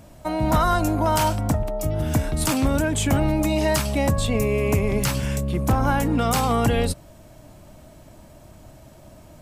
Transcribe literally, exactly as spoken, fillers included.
선물을 준비했겠지 기뻐할 너를